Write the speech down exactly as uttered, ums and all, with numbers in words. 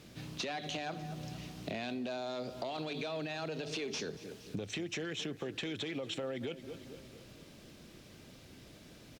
Jack Kemp, and uh, on we go now to the future. The future, Super Tuesday, looks very good.